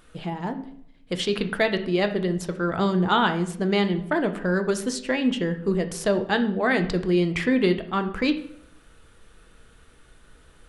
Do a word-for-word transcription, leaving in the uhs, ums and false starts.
She had. If she could credit the evidence of her own eyes, the man in front of her was the stranger who had so unwarrantably intruded on pre-